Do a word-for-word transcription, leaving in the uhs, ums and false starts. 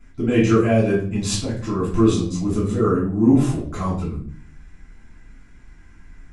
The Major added Inspector of Prisons with a very rueful countenance.